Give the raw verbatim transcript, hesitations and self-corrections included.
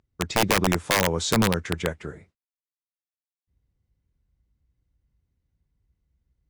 For T W follow a similar trajectory.